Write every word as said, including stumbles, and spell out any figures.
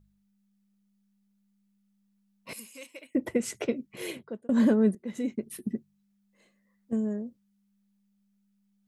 確かに。言葉は難しいですね。うん。